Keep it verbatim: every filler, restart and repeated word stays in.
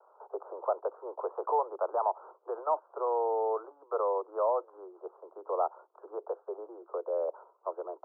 e cinquantacinque secondi. Parliamo del nostro libro di oggi che si intitola Giulietta e Federico ed è ovviamente